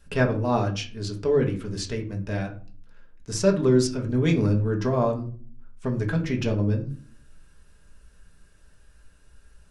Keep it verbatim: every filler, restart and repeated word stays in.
Cabot Lodge is authority for the statement that the settlers of New England were drawn from the country gentlemen